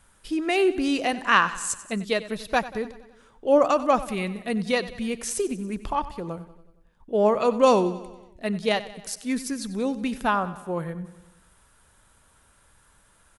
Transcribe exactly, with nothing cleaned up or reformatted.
He may be an ass and yet respected, or a ruffian and yet be exceedingly popular, or a rogue and yet excuses will be found for him.